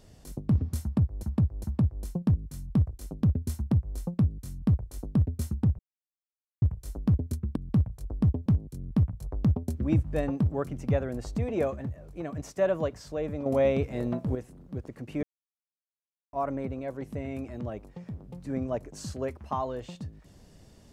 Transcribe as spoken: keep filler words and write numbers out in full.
We've been working together in the studio, and you know, instead of like slaving away and with with the computer, automating everything and like doing like slick, polished